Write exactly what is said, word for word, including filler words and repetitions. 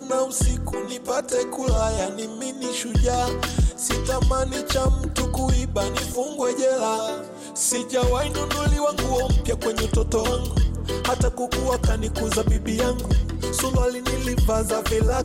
na usiku nipate kula, yani mimi shujaa. Sitamani cha mtu kuiba nifungwe jela. Sijawahi nunuliwa nguo mpya kwenye utoto wangu, hata kukua kanikuza bibi yangu. Suruali nilivaza vela